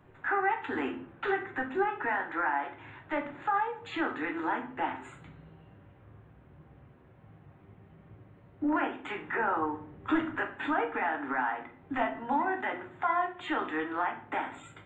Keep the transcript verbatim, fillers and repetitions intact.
correctly click the playground ride that five children like best. Way to go! Click the playground ride that more than five children like best.